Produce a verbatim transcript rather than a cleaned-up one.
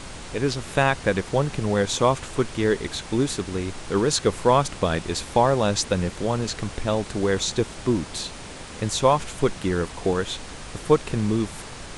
It is a fact that if one can wear soft footgear exclusively, the risk of frostbite is far less than if one is compelled to wear stiff boots. In soft footgear, of course, the foot can move